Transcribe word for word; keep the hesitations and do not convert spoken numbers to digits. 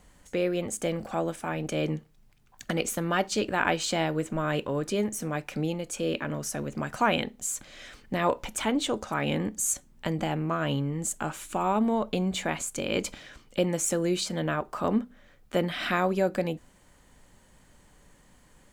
experienced in, qualifying in. And it's the magic that I share with my audience and my community and also with my clients. Now, potential clients and their minds are far more interested in the solution and outcome than how you're going to